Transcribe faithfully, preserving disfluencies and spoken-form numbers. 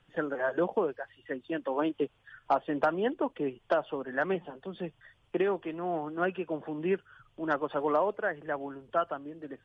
es el realojo de casi seiscientos veinte asentamientos que está sobre la mesa. Entonces creo que no, no hay que confundir una cosa con la otra, es la voluntad también del